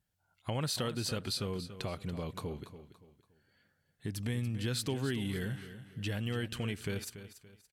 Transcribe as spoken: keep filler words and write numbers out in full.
I want to start this episode talking about COVID. It's been just over a year, January twenty-fifth,